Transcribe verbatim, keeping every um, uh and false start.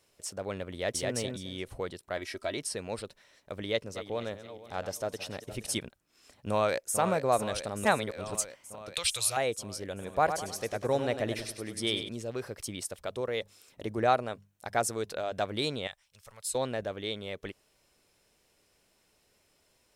довольно влиятельный и входит в правящую коалицию, может влиять на законы достаточно эффективно. Но самое главное, что нам нужно понять, это то, что за этими зелеными партиями стоит огромное количество людей, низовых активистов, которые регулярно оказывают давление, информационное давление,